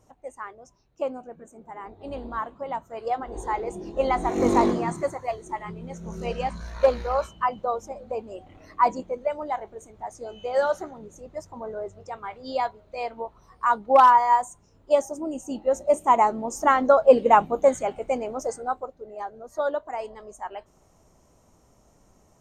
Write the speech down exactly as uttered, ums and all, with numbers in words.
artesanos que nos representarán en el marco de la Feria de Manizales, en las artesanías que se realizarán en Expoferias del dos al doce de enero. Allí tendremos la representación de doce municipios como lo es Villa María, Viterbo, Aguadas, y estos municipios estarán mostrando el gran potencial que tenemos. Es una oportunidad no solo para dinamizar la economía,